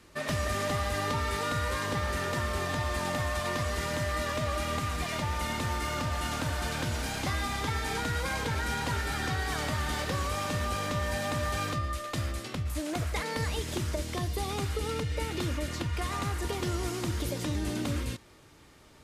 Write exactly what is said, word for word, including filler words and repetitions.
近づける季節